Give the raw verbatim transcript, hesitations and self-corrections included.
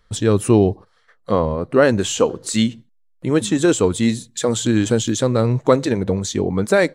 是要做呃 Duran 的手机，因为其实这个手机像是算是相当关键的一个东西。我们在